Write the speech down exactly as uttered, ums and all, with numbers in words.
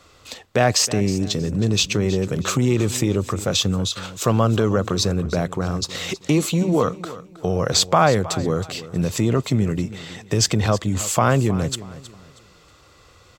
Backstage and administrative and creative theater professionals from underrepresented backgrounds. If you work or aspire to work in the theater community, this can help you find your next